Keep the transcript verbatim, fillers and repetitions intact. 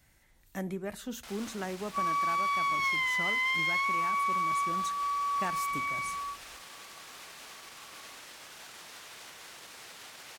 En diversos punts l'aigua penetrava cap al subsòl i va crear formacions càrstiques.